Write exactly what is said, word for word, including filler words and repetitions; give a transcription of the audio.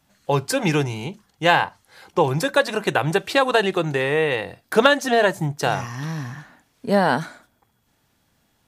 어쩜 이러니? 야, 너 언제까지 그렇게 남자 피하고 다닐 건데 그만 좀 해라 진짜. 야, 야